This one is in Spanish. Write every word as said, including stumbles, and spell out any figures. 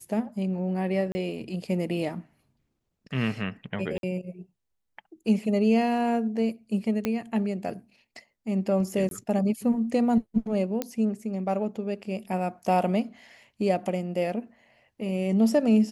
está en un área de ingeniería. Ujú, ok. eh, ingeniería de ingeniería ambiental. Entonces, Entiendo. para mí fue un tema nuevo, sin, sin embargo, tuve que adaptarme y aprender. Eh, no se me hizo